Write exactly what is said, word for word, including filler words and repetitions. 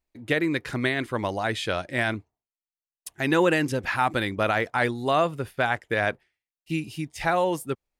getting the command from Elisha. And I know it ends up happening, but I, I love the fact that he he tells the